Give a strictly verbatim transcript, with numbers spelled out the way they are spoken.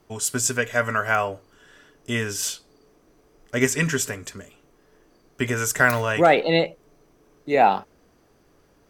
specific heaven or hell is, I guess, interesting to me. Because it's kind of like... Right, and it... Yeah.